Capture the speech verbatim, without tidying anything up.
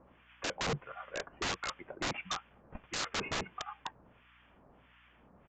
de contrareacció al capitalisme i al feixisme.